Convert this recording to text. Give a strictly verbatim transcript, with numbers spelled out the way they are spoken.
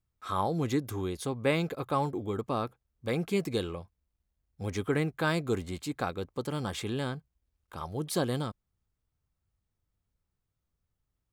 हांव म्हजे धुवेचो bank account उगडपाक बँकेंत गेल्लों. म्हजेकडेन कांय गरजेचीं कागदपत्रां नाशिल्ल्यान कामूच जालेंना.